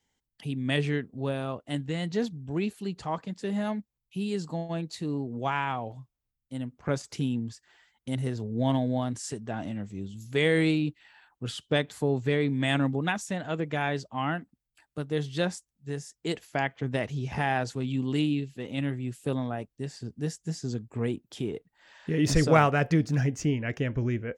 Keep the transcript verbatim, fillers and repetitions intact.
He measured well. And then just briefly talking to him, he is going to wow and impress teams in his one-on-one sit-down interviews. Very respectful, very mannerable. Not saying other guys aren't, but there's just this it factor that he has where you leave the interview feeling like this is this this is a great kid. Yeah, you and say, so, wow, that dude's nineteen. I can't believe it.